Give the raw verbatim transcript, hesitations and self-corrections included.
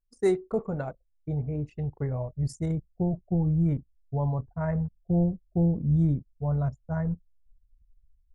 Say coconut in Haitian Creole. You say cocoye. One more time, cocoye. One last time.